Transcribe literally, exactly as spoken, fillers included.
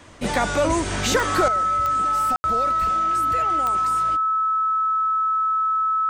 Kapelu Shocker. Support Stillnox.